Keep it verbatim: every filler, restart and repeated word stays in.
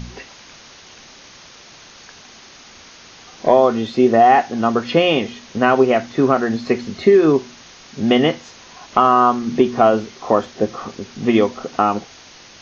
Oh, did you see that? The number changed. Now we have two hundred sixty-two minutes um, because, of course, the video um,